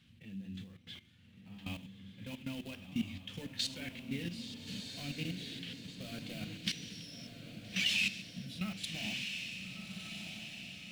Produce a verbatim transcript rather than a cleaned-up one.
and then Torx. Uh, I don't know what the torque spec is on these, but uh, it's not small.